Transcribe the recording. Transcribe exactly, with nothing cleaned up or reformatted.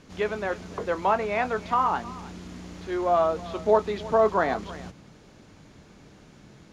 given their, their money and their time to uh, support these programs.